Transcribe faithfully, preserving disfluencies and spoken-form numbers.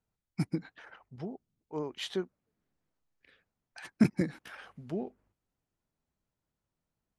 Bu, ııı, işte Bu